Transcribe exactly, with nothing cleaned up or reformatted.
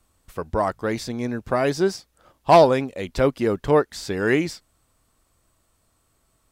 for Brock Racing Enterprises, hauling a Tokyo Torque Series.